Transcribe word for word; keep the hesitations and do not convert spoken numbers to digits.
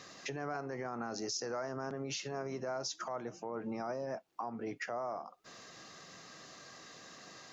شنوندگان عزیز، صدای منو میشنوید از کالیفرنیای آمریکا؟